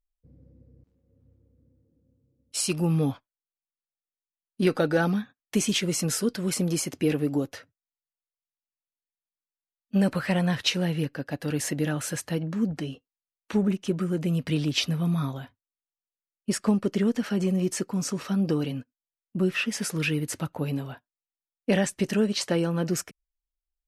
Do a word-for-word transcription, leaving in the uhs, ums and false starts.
Сигумо. Йокогама, тысяча восемьсот восемьдесят первый год. На похоронах человека, который собирался стать Буддой, публике было до неприличного мало. Из компатриотов один вице-консул Фандорин, бывший сослуживец покойного. Эраст Петрович стоял над узкой